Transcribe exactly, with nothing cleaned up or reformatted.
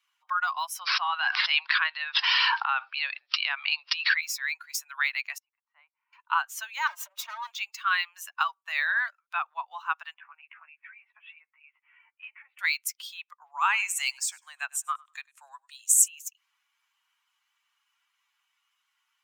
Alberta also saw that same kind of, um, you know, de- um, decrease or increase in the rate, I guess you could say. Uh, so, yeah, some challenging times out there about what will happen in twenty twenty-three, especially if these interest rates keep rising. Certainly that's not good for B C.